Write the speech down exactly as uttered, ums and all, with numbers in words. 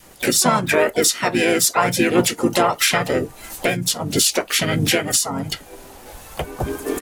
Cassandra is Javier's ideological dark shadow, bent on destruction and genocide.